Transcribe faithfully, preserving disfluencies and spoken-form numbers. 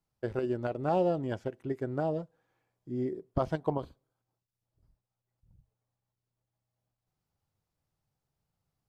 es rellenar nada, ni hacer clic en nada, y pasan como,